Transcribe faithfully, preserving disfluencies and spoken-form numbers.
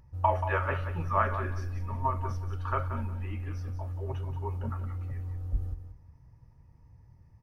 Auf der rechten Seite ist die Nummer des betreffenden Weges auf rotem Grund angegeben.